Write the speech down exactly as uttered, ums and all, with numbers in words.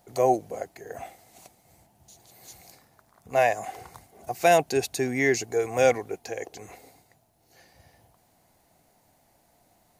gold back there. Now, I found this two years ago metal detecting.